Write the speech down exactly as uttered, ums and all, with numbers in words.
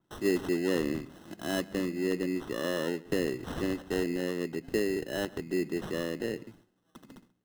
today. I can get them to say, since they never the two, I could do this all day.